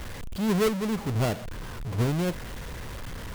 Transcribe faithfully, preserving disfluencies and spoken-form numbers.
কি হ'ল বুলি সোধাত ঘৈণীয়েক